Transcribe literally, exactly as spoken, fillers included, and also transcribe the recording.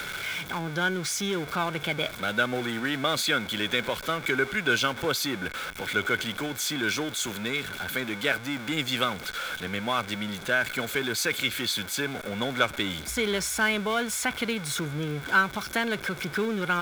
On donne aussi au corps de cadets. Madame O'Leary mentionne qu'il est important que le plus de gens possible portent le coquelicot d'ici le jour de souvenir afin de garder bien vivante les mémoires des militaires qui ont fait le sacrifice ultime au nom de leur pays. C'est le symbole sacré du souvenir. En portant le coquelicot, nous